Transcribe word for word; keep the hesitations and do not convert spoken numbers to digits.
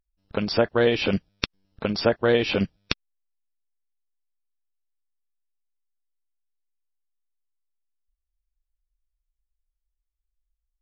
consecration, consecration,